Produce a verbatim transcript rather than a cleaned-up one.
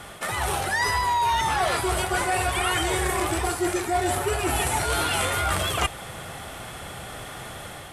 Masuki bandera terakhir, memasuki garis finish.